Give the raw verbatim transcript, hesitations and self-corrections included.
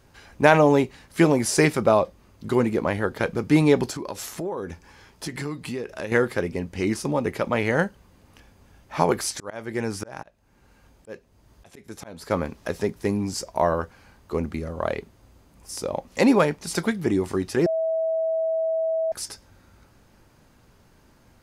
Not only feeling safe about going to get my hair cut, but being able to afford to go get a haircut again, pay someone to cut my hair. How extravagant is that? But I think the time's coming. I think things are going to be all right. So anyway, just a quick video for you today. Next.